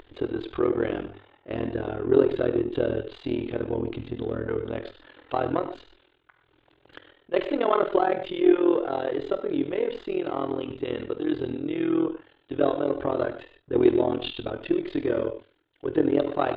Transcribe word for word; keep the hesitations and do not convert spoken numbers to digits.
to this program, and uh, really excited to see kind of what we continue to learn over the next five months. Next thing I want to flag to you uh, is something you may have seen on LinkedIn, but there's a new developmental product that we launched about two weeks ago within the Amplify